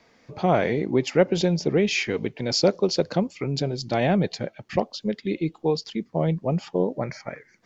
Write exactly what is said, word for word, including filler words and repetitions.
Pi, which represents the ratio between a circle's circumference and its diameter, approximately equals three point one four one five.